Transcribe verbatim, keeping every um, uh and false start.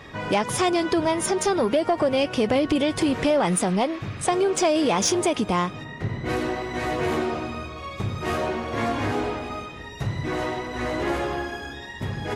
약 사 년 동안 삼천오백억 원의 개발비를 투입해 완성한 쌍용차의 야심작이다.